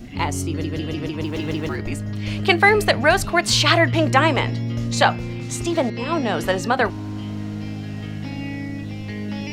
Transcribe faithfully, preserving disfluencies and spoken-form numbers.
as Steven Rubies, confirms that rose quartz shattered Pink Diamond. So, Steven now knows that his mother